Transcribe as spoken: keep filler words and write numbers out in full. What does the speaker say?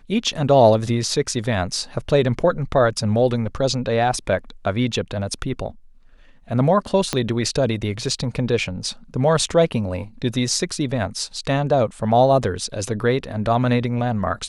Each and all of these six events have played important parts in molding the present-day aspect of Egypt and its people. And the more closely do we study the existing conditions, the more strikingly do these six events stand out from all others as the great and dominating landmarks